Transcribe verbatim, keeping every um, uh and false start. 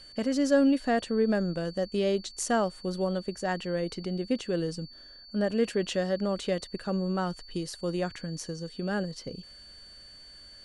Yet it is only fair to remember that the age itself was one of exaggerated individualism, and that literature had not yet become a mouthpiece for the utterances of humanity.